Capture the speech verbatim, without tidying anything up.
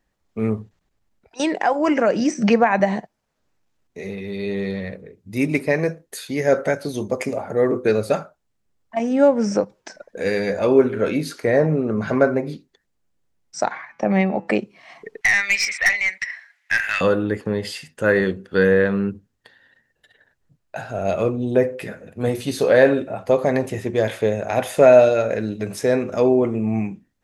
مم. مين اول رئيس جه بعدها؟ إيه دي اللي كانت فيها بتاعت الضباط الأحرار وكده صح؟ ايوه بالظبط. إيه أول رئيس كان محمد نجيب. صح تمام اوكي. آه ماشي اسألني انت. هقول لك ماشي طيب. آم، هقول لك ما هي في سؤال أتوقع إن أنت هتبقي عارفاه. عارفة الإنسان أول